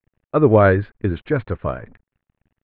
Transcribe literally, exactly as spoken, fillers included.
Otherwise, it is justified.